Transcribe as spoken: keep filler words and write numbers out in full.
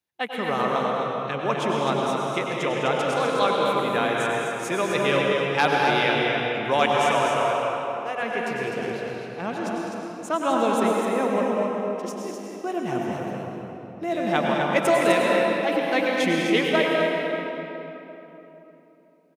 At Carrara, and what you want, get the job done, just like local footy days. Sit on the hill, have a beer, and ride your side. They don't get to do that. And I just, sometimes I was thinking, yeah, what, just, just let them have one. Let them have one. It's on them. They can, they can choose if they